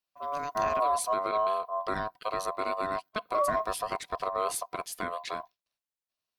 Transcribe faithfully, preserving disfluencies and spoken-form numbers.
Milí párovi sme veľmi dlhý, ktorý zabere devať päť percent posluchač potrebuje si predstaviť, že